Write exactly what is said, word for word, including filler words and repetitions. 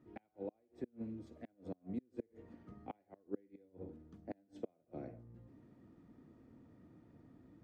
Apple iTunes, Amazon Music, iHeartRadio, and Spotify.